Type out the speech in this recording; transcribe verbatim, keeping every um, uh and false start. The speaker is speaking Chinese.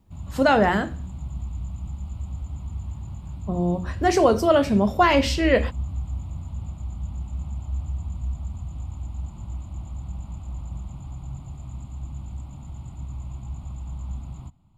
辅导员。哦，那是我做了什么坏事？